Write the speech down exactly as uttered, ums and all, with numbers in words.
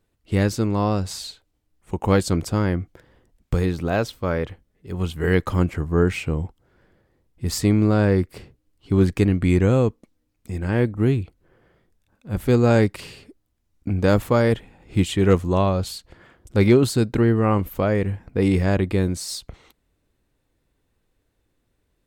he hasn't lost for quite some time, but his last fight, it was very controversial. It seemed like he was getting beat up, and I agree. I feel like in that fight, he should have lost. Like, it was a three-round fight that he had against